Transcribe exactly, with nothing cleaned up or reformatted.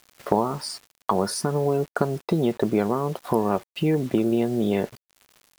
For us, our sun will continue to be around for a few billion years.